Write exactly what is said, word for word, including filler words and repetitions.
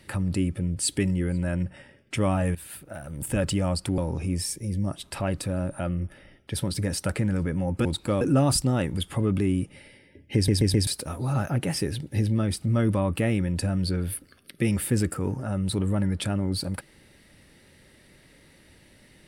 come deep and spin you and then drive um, thirty yards to wall. He's he's much tighter, um, just wants to get stuck in a little bit more. But last night was probably his, his, his, his well, I guess it's his most mobile game in terms of being physical, um, sort of running the channels. Um,